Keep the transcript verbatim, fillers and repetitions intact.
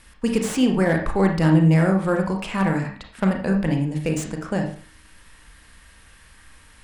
We could see where it poured down a narrow vertical cataract from an opening in the face of the cliff.